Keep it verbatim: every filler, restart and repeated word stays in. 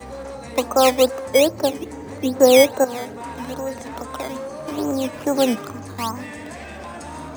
Пока вот это из-за этого вроде пока ничего не сказала.